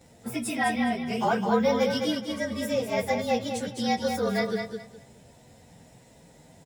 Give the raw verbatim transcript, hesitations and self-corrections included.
उसे चिल्लाने लग गई और बोलने लगी कि इतनी जल्दी से ऐसा नहीं है कि छुट्टियां तो सोना